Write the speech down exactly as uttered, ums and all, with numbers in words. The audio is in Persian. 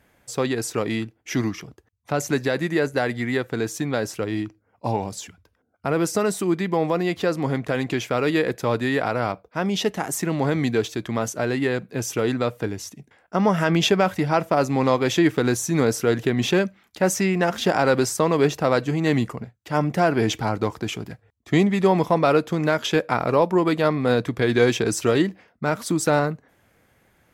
سای اسرائیل شروع شد. فصل جدیدی از درگیری فلسطین و اسرائیل آغاز شد. عربستان سعودی به عنوان یکی از مهمترین کشورهای اتحادیه عرب همیشه تأثیر مهمی داشته تو مسئله اسرائیل و فلسطین. اما همیشه وقتی حرف از مناقشه فلسطین و اسرائیل که میشه، کسی نقش عربستان رو بهش توجهی نمیکنه. کمتر بهش پرداخته شده. تو این ویدیو میخوام براتون نقش اعراب رو بگم تو پیدایش اسرائیل، مخصوصاً